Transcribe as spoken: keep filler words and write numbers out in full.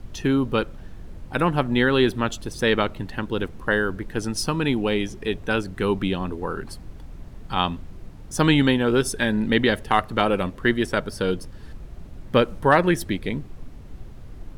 too, but I don't have nearly as much to say about contemplative prayer because in so many ways it does go beyond words. Um, some of you may know this, and maybe I've talked about it on previous episodes, but broadly speaking,